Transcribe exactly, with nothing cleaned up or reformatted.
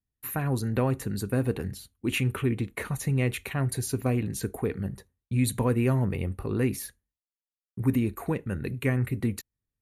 thousand items of evidence, which included cutting-edge counter-surveillance equipment used by the army and police. With the equipment that gang could do